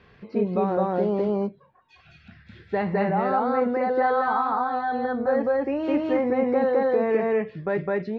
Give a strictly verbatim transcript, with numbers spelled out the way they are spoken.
बातें सहरा में चला मैं बस्ती से निकल कर बजी